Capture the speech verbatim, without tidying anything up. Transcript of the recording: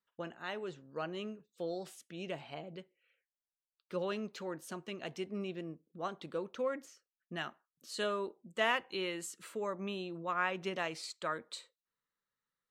when I was running full speed ahead, going towards something I didn't even want to go towards? Now, so that is for me, why did I start